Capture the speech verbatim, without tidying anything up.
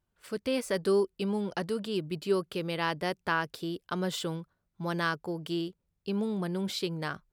footage ꯑꯗꯨ ꯏꯃꯨꯡ ꯑꯗꯨꯒꯤ ꯚꯤꯗ꯭ꯌꯣ ꯀꯦꯃꯦꯔꯥꯗ ꯇꯥꯈꯤ ꯑꯃꯁꯨꯡ ꯃꯣꯅꯥꯀꯣꯒꯤ ꯏꯃꯨꯡ ꯃꯅꯨꯡꯁꯤꯡꯅ